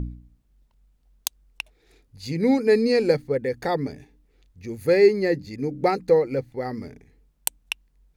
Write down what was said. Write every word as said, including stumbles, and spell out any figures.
Dzinu nenie le ƒe ɖeka me. Dzovee nye dzinu gbãtɔ le ƒea me.